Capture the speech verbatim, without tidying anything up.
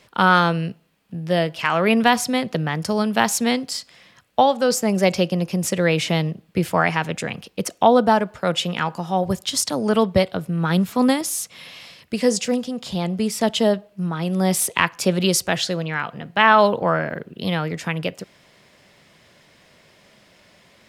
Um, the calorie investment, the mental investment, all of those things I take into consideration before I have a drink. It's all about approaching alcohol with just a little bit of mindfulness, because drinking can be such a mindless activity, especially when you're out and about or, you know, you're trying to get through.